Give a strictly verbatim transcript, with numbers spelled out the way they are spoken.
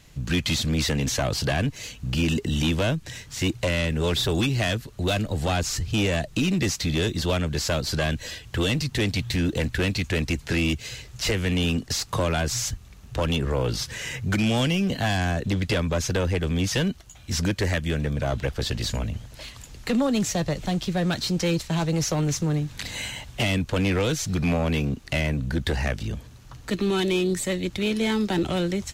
British mission in South Sudan, Gil Lever. See, and also we have one of us here in the studio is one of the South Sudan twenty twenty-two and twenty twenty-three Chevening Scholars, Pony Rose. Good morning, uh, Deputy Ambassador, Head of Mission. It's good to have you on the Mirror Breakfast this morning. Good morning, Sebit. Thank you very much indeed for having us on this morning. And Pony Rose, good morning and good to have you. Good morning, Sebit William and all it.